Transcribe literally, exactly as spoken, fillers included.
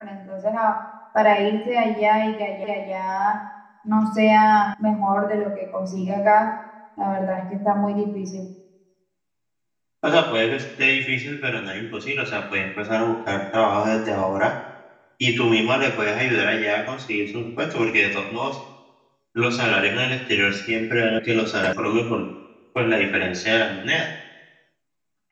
Entonces, para irse allá y que allá, que allá no sea mejor de lo que consigue acá, la verdad es que está muy difícil. O sea, puede que esté difícil, pero no es imposible. O sea, puede empezar a buscar trabajo desde ahora y tú mismo le puedes ayudar allá a conseguir su puesto, porque de todos modos, los salarios en el exterior siempre van a que los salarios por, por la diferencia de la moneda.